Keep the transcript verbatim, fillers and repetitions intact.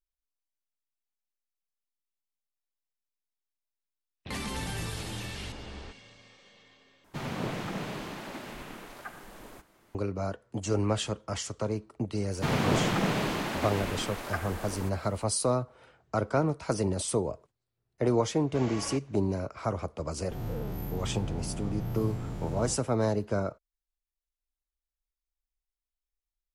মঙ্গলবার জুন মাসৰ আঠ তাৰিখ দুই হাজাৰ বাইছ বাংলাদেশত এখন হাজিনা হাৰফাছোৱা আৰকানত হাজিনা চোৱা এটি ৱাশ্বিংটন ডি চিত বিন্না হাৰো সাত বাজের ৱাশ্বিংটন ষ্টুডিঅ'টো ভয়েস অফ আমেৰিকা